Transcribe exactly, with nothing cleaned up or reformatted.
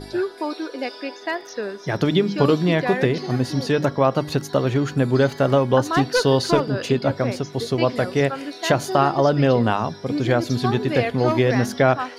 Já to vidím podobně jako ty a myslím si, že taková ta představa, že už nebude v této oblasti co se učit a kam se posouvat, tak je častá, ale mylná, protože já si myslím, že ty technologie dneska